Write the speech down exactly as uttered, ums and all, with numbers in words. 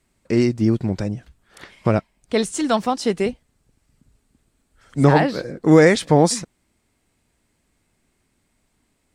et des hautes montagnes. Voilà. Quel style d'enfant tu étais ? Non, euh, ouais, je pense.